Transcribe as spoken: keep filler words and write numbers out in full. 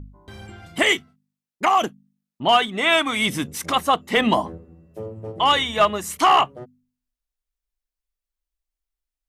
Hey! God! My name is Tsukasa Tenma. I am Star!